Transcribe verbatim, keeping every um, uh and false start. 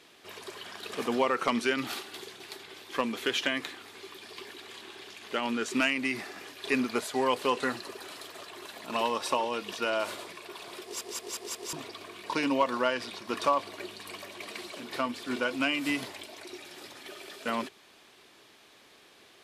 So the water comes in from the fish tank down this ninety into the swirl filter, and all the solids, uh, clean water rises to the top and comes through that ninety down